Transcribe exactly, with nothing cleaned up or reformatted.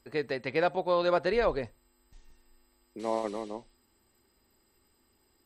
¿Que te, ¿Te queda poco de batería o qué? No, no, no.